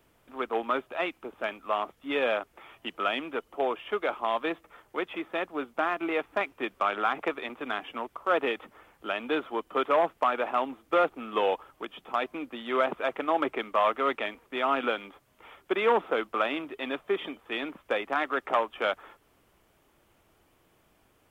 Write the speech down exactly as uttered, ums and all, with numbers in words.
with almost eight percent last year. He blamed a poor sugar harvest, which he said was badly affected by lack of international credit. Lenders were put off by the Helms-Burton law, which tightened the U S economic embargo against the island. But he also blamed inefficiency in state agriculture,